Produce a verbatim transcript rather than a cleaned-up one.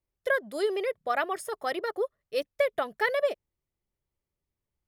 ମାତ୍ର ଦୁଇ ମିନିଟ୍ ପରାମର୍ଶ କରିବାକୁ ଏତେ ଟଙ୍କା ନେବେ?